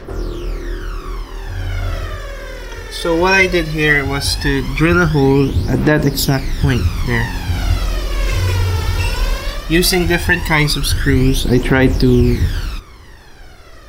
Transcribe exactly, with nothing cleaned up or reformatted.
So what I did here was to drill a hole at that exact point there. Using different kinds of screws, I tried to